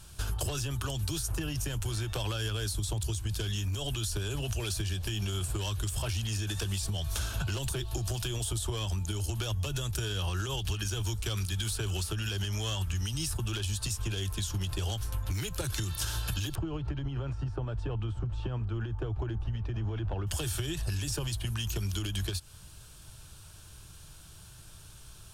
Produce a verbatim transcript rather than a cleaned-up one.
Troisième plan d'austérité imposé par l'A R S au centre hospitalier Nord de Sèvres. Pour la C G T, il ne fera que fragiliser l'établissement. L'entrée au Panthéon ce soir de Robert Badinter. L'ordre des avocats des Deux-Sèvres salue la mémoire du ministre de la Justice qu'il a été sous Mitterrand, mais pas que. Les priorités deux mille vingt-six en matière de soutien de l'État aux collectivités dévoilées par le préfet, les services publics de l'éducation.